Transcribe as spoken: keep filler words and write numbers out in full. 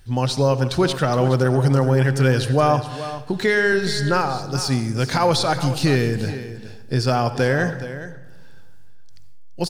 Much love and Twitch crowd over there working their way in here today as well. Who cares? Nah, let's see. The Kawasaki Kid is out there. What's